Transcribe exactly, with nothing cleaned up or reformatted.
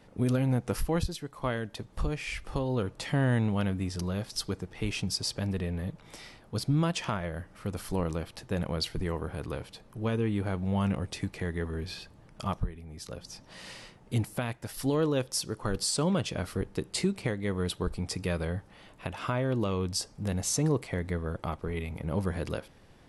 We learned that the forces required to push, pull, or turn one of these lifts with the patient suspended in it was much higher for the floor lift than it was for the overhead lift, whether you have one or two caregivers operating these lifts. In fact, the floor lifts required so much effort that two caregivers working together had higher loads than a single caregiver operating an overhead lift.